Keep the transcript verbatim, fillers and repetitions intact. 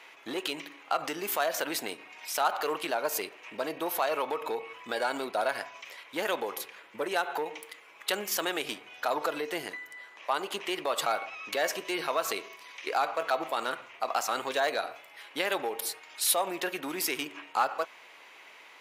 लेकिन अब Delhi fire service ने सात करोड़ की लागत से बने दो फायर रोबोट को मैदान में उतारा है। यह रोबोट्स बड़ी आग को चंद समय में ही काबू कर लेते हैं। पानी की तेज बौछार, गैस की तेज हवा से आग पर काबू पाना अब आसान हो जाएगा। यह रोबोट्स सौ मीटर की दूरी से ही आग पर